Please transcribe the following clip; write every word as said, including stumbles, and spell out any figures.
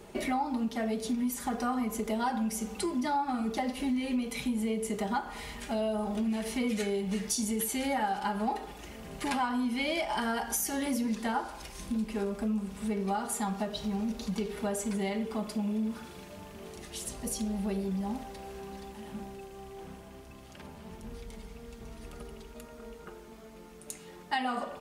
Plans, donc avec Illustrator, et cetera. Donc c'est tout bien euh, calculé, maîtrisé, et cetera. Euh, on a fait des, des petits essais à, avant pour arriver à ce résultat. Donc euh, comme vous pouvez le voir, c'est un papillon qui déploie ses ailes quand on l'ouvre. Je ne sais pas si vous voyez bien. Voilà. Alors,